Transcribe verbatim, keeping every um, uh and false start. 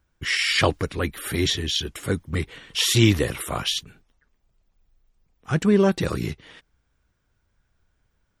shulpit-like faces that folk may see their fasting. I'd will I tell ye,